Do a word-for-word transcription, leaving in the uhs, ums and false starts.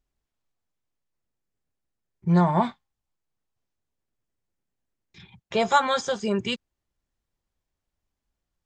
No. ¿Qué famoso científico?